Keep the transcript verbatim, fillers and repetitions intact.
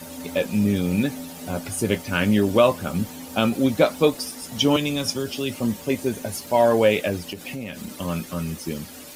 at noon uh, Pacific time. You're welcome. Um, we've got folks joining us virtually from places as far away as Japan on, on Zoom.